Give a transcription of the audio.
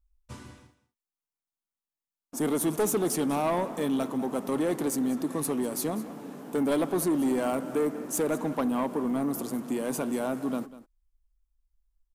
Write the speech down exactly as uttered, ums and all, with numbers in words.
Si resulta seleccionado en la convocatoria de crecimiento y consolidación, tendrá la posibilidad de ser acompañado por una de nuestras entidades aliadas durante